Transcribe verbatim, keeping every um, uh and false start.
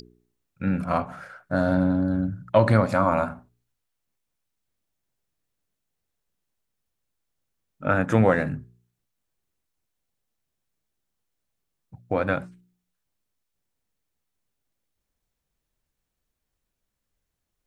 嗯，好，嗯，OK，我想好了。呃，中国人，活的，